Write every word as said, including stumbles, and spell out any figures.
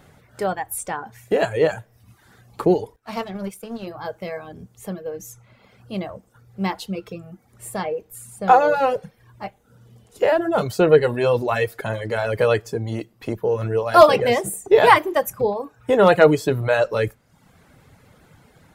do all that stuff. Yeah, yeah. Cool. I haven't really seen you out there on some of those, you know, matchmaking sites. So uh, I, yeah, I don't know. I'm sort of like a real life kind of guy. Like I like to meet people in real life. Oh, like this? Yeah. yeah, I think that's cool. You know, like how we sort of met like